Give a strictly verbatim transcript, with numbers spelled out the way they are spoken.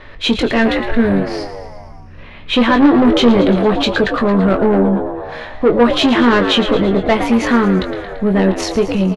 She took out her purse. She had not much in it of what she could call her own, but what she had she put into Bessie's hand without speaking.